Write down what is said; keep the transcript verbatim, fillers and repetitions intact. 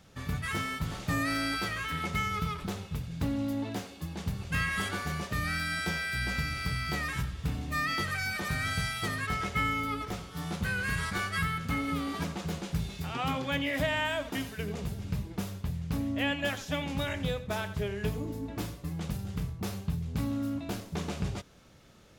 Oh, when you have the blues and there's someone you're about to lose,